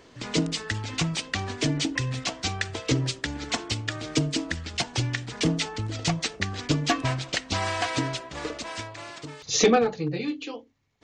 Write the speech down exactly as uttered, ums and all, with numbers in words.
Semana treinta y ocho